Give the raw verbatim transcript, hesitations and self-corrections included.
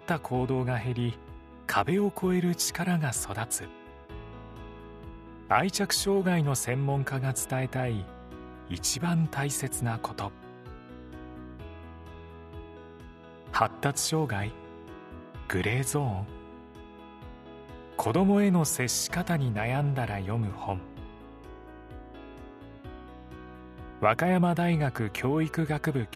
った行動が減り、壁を越える力が育つ。愛着障害の専門家が伝えたい一番大切なこと。発達障害、グレーゾーン。子供への接し方に悩んだら読む本。和歌山大学教育学部